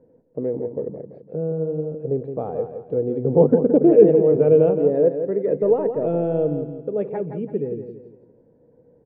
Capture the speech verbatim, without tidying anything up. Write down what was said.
How many more quarterbacks? Uh, I named five. Do I need to go more? Is that enough? Yeah, that's pretty good. It's a lot, though. Um, but, like, how deep it is.